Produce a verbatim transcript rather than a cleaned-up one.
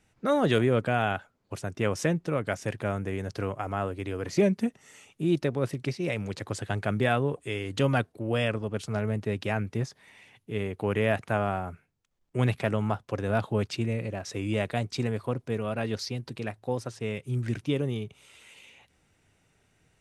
No, yo vivo acá por Santiago Centro, acá cerca donde vive nuestro amado y querido presidente, y te puedo decir que sí, hay muchas cosas que han cambiado. Eh, yo me acuerdo personalmente de que antes eh, Corea estaba un escalón más por debajo de Chile, era, se vivía acá en Chile mejor, pero ahora yo siento que las cosas se invirtieron y